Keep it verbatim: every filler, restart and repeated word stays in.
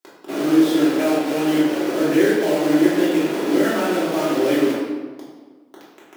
Commissioner California, or Deer Farm, you're thinking, where am I going to find a labor?